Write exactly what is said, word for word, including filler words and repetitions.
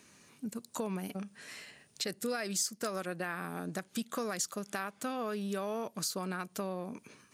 Come? Cioè, tu hai vissuto allora da, da piccola, hai ascoltato, io ho suonato